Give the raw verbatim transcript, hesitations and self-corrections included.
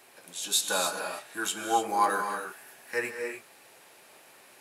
It's just, uh, here's more water heading